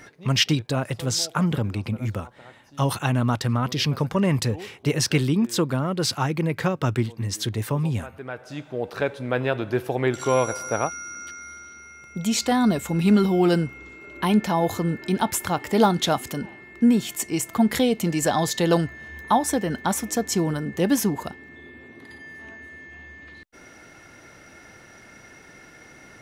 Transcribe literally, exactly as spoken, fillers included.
Man steht da etwas anderem gegenüber, auch einer mathematischen Komponente, der es gelingt sogar, das eigene Körperbildnis zu deformieren. Die Sterne vom Himmel holen, eintauchen in abstrakte Landschaften. Nichts ist konkret in dieser Ausstellung, außer den Assoziationen der Besucher.